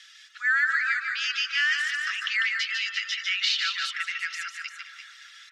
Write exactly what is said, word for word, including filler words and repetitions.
Wherever you're meeting us, I guarantee you that today's show is going to have something